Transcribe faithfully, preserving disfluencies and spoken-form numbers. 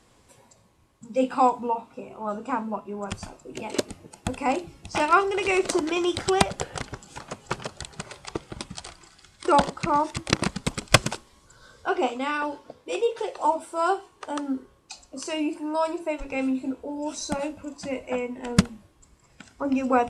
they can't block it, or they can block your website, but yeah. Okay, so I'm going to go to miniclip dot com. Okay, now, miniclip offer, um, so you can line your favourite game, and you can also put it in, um, on your website.